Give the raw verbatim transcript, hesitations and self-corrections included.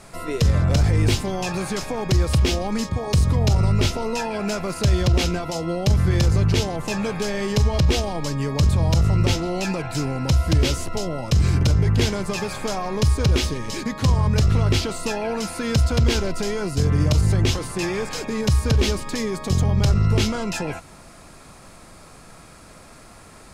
The haze forms as your phobia swarm. He pours scorn on the forlorn. Never say you were never warm. Fears are drawn from the day you were born. When you were torn from the womb, the doom of fear spawned. The beginnings of his foul lucidity. He calmly clutched your soul and seized timidity. His idiosyncrasies, the insidious tease to torment the mental.